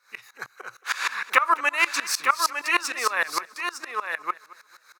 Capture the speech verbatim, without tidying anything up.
Government agencies, government Disneyland, with Disneyland, with